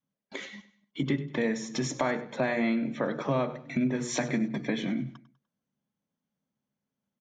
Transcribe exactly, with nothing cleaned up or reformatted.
He did this despite playing for a club in the second division.